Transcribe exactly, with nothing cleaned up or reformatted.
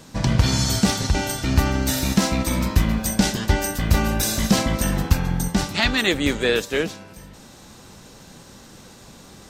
How many of you visitors